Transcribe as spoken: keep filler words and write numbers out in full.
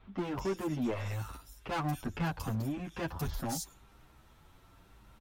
Des Rodelières, quarante-quatre mille quatre cents.